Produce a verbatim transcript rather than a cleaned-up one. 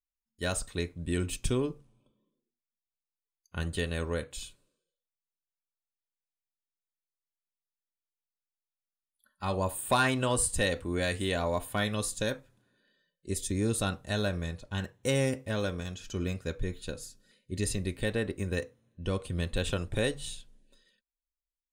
just click Build Tool and generate. Our final step, we are here, our final step is to use an element, an A element to link the pictures. It is indicated in the documentation page.